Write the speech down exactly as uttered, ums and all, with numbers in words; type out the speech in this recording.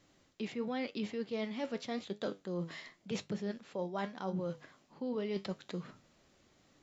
if you want if you can have a chance to talk to this person for one hour who will you talk to